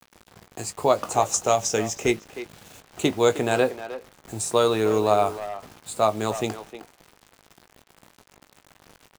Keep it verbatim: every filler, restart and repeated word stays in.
It's quite tough stuff, so just keep keep working at it, and slowly it will uh, start melting.